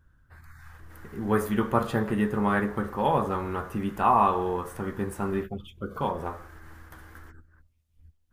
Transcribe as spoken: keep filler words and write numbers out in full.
Vuoi svilupparci anche dietro magari qualcosa, un'attività o stavi pensando di farci qualcosa?